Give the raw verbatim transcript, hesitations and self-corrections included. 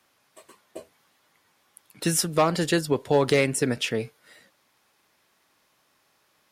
Disadvantages were poor gain symmetry.